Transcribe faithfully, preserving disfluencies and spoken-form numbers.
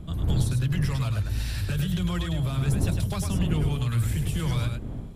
En ce début de journal, la ville de Mauléon va investir trois cent mille euros dans le futur